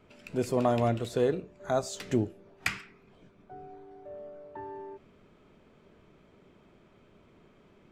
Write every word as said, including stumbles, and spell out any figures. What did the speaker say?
This one I want to sell as two.